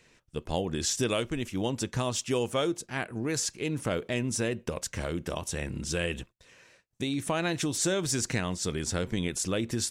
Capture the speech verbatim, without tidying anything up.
The poll is still open if you want to cast your vote at risk info n z dot co dot n z. The Financial Services Council is hoping its latest